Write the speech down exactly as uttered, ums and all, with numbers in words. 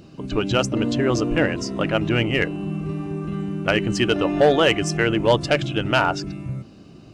to adjust the material's appearance, like I'm doing here. Now you can see that the whole leg is fairly well textured and masked,